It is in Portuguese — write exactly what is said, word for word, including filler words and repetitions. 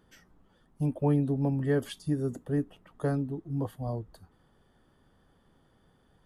incluindo uma mulher vestida de preto tocando uma flauta.